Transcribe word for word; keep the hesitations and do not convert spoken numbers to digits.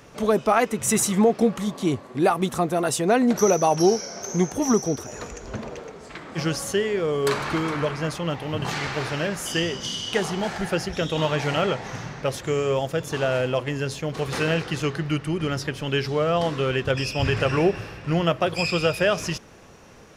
pourrait paraître excessivement compliqué. L'arbitre international, Nicolas Barbeau, nous prouve le contraire. Je sais euh, que l'organisation d'un tournoi de circuit professionnel, c'est quasiment plus facile qu'un tournoi régional parce que en fait, c'est l'organisation professionnelle qui s'occupe de tout, de l'inscription des joueurs, de l'établissement des tableaux. Nous, on n'a pas grand-chose à faire. Si